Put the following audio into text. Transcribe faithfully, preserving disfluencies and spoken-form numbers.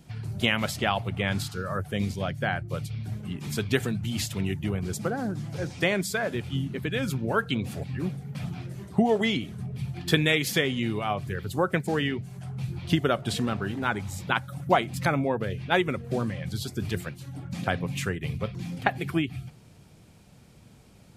gamma scalp against or, or things like that. But it's a different beast when you're doing this. But uh, as Dan said, if you, if it is working for you, who are we to naysay you out there? If it's working for you, keep it up. Just remember, you're not ex- not quite. It's kind of more of a, not even a poor man's. It's just a different type of trading. But technically,